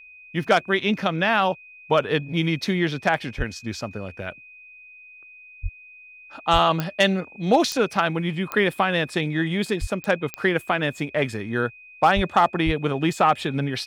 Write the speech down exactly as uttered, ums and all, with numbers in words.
You've got great income now, but it, you need two years of tax returns to do something like that. Um, and most of the time when you do creative financing, you're using some type of creative financing exit. You're buying a property with a lease option, then you're